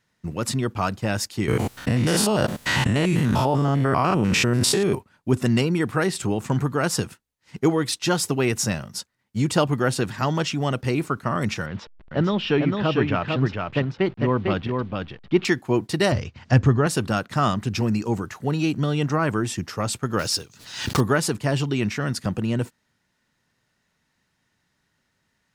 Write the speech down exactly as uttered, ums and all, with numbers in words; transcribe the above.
What's in your podcast queue? And guess what? Now you can call them on your auto insurance too with the Name Your Price tool from Progressive. It works just the way it sounds. You tell Progressive how much you want to pay for car insurance, and they'll show you, they'll coverage, show you options coverage options that fit that your fit budget. Your budget. Get your quote today at Progressive dot com to join the over twenty-eight million drivers who trust Progressive. Progressive Casualty Insurance Company and